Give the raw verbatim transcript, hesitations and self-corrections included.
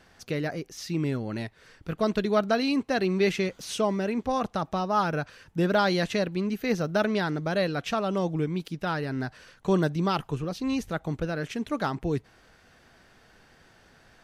Kvaratskhelia e Simeone. Per quanto riguarda l'Inter, invece Sommer in porta, Pavard, De Vrij, Acerbi in difesa, Darmian, Barella, Çalhanoğlu e Mkhitaryan con Di Marco sulla sinistra a completare il centrocampo.